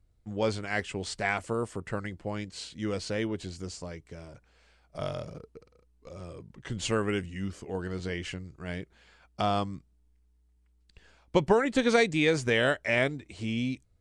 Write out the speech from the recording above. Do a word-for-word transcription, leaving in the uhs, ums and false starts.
was an actual staffer for Turning Points U S A, which is this like uh, uh, uh, conservative youth organization, right? Um, but Bernie took his ideas there, and he